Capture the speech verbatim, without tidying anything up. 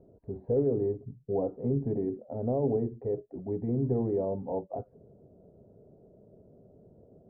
So was intuitive and always kept within the realm of acceptance.